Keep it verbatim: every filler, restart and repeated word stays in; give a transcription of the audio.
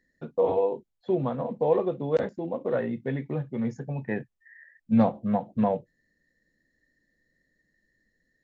todo suma, ¿no? Todo lo que tú ves suma, pero hay películas que uno dice como que no, no, no.